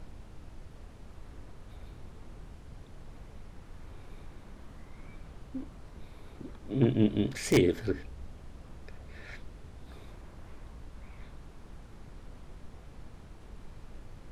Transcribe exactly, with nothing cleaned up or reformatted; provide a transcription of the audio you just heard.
Mm, mm, mm, sì, perché-